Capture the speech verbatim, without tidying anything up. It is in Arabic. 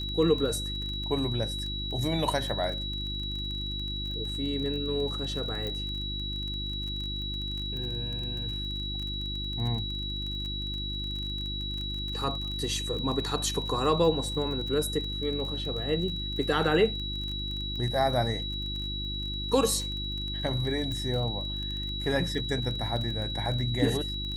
كله بلاستيك. كله بلاستيك وفي منه خشب عادي. وفي منه خشب عادي. امم بيتحطش في... ما بيتحطش في الكهرباء ومصنوع من البلاستيك. في منه خشب عادي بيتقعد عليه. بيتقعد عليه كرسي. برنس يابا كده كسبت انت التحدي ده. التحدي الجاي